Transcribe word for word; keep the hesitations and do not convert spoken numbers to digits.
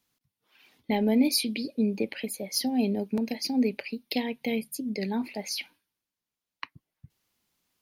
La monnaie subit une dépréciation et une augmentation des prix caractéristique de l'inflation.